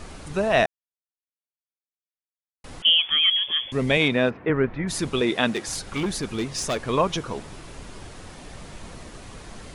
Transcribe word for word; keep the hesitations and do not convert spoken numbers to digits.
there remain as irreducibly and exclusively psychological.